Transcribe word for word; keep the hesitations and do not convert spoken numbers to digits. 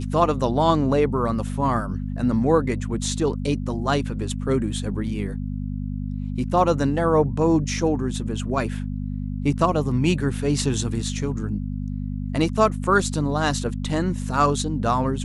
He thought of the long labor on the farm and the mortgage which still ate the life of his produce every year. He thought of the narrow-bowed shoulders of his wife. He thought of the meager faces of his children. And he thought first and last of ten thousand dollars